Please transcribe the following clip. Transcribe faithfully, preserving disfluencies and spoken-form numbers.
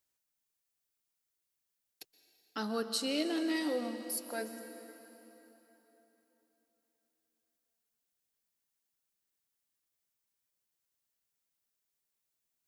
A rotina, né? As coisas.